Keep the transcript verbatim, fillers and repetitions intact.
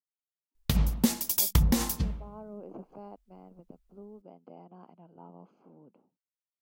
Shikamaru is a fat man with a blue bandana and a love of food.